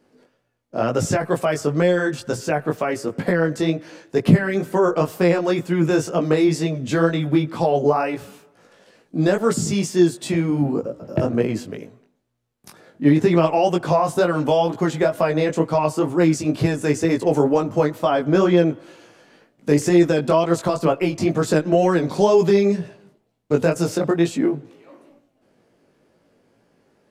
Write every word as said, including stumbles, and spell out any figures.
Uh, the sacrifice of marriage, the sacrifice of parenting, the caring for a family through this amazing journey we call life never ceases to amaze me. You think about all the costs that are involved. Of course, you got financial costs of raising kids. They say it's over one point five million dollars. They say that daughters cost about eighteen percent more in clothing, but that's a separate issue.